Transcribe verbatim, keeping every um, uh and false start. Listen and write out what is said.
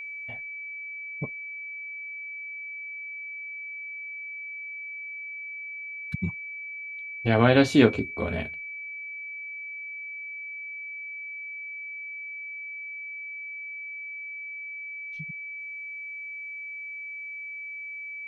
やばいらしいよ、結構ね。